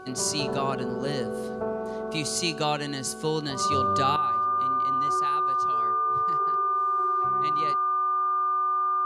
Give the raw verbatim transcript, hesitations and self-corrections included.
and see God and live. If you see God in his fullness, you'll die